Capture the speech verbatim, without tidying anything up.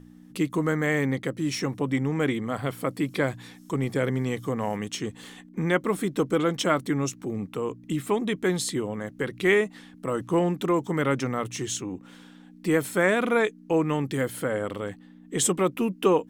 Chi come me ne capisce un po' di numeri ma fatica con i termini economici. Ne approfitto per lanciarti uno spunto. I fondi pensione, perché, pro e contro, come ragionarci su. T F R o non T F R? E soprattutto